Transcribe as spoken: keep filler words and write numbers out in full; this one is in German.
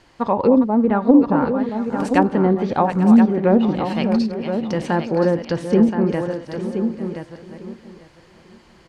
doch auch irgendwann wieder runter. Das Ganze nennt sich auch Mean-Reversion-Effekt. Deshalb wurde das Sinken des